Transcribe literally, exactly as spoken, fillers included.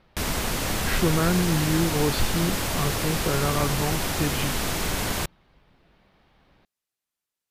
Schumann y ouvre aussi un compte à l'Arab Bank Belgique.